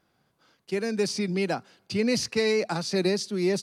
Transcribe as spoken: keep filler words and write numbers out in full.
Quieren decir, mira, tienes que hacer esto y esto